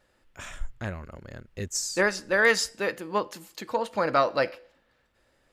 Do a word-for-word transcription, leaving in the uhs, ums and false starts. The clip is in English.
I don't know, man. It's there's there is there, well to, to Cole's point about like